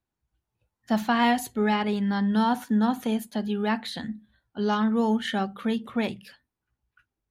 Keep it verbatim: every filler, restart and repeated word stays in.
The fire spread in a north-northeast direction, along Rochelle Creek Creek.